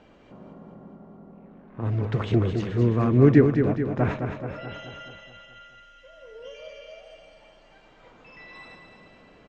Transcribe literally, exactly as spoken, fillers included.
あの時の自分は無力だった。